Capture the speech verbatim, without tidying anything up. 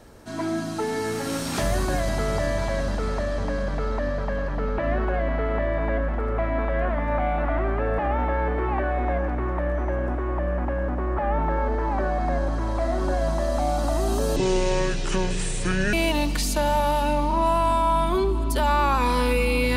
Phoenix, I won't die.